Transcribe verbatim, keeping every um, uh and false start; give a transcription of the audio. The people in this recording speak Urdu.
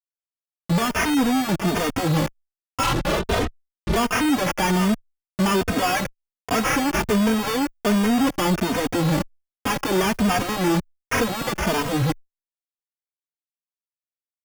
واکسین روم کی جاتی ہے. واکسین دستانے، ماؤتھ گارڈ اور سانس پھولنے میں اور ننگے پاؤں کی جاتی ہے تاکہ لات مارنے میں سہولت فراہم ہو.